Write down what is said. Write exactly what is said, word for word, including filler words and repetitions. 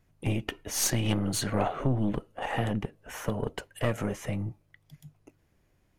It seems Rahul had thought everything.